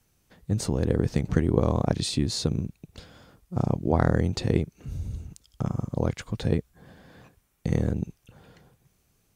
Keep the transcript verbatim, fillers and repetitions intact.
insulate everything pretty well. I just use some uh, wiring tape, uh, electrical tape, and